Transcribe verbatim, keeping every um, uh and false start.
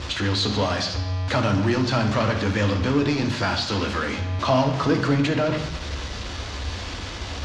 Industrial supplies. Count on real-time product availability and fast delivery. Call click Grainger dot com.